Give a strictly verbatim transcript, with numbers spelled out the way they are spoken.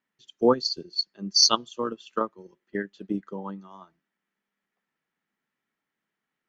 Raised voices and some sort of struggle appeared to be going on.